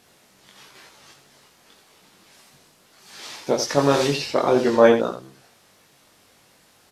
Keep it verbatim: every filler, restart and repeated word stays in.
Das kann man nicht verallgemeinern.